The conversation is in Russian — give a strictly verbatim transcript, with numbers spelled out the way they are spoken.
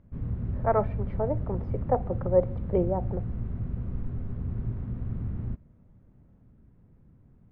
С хорошим человеком всегда поговорить приятно.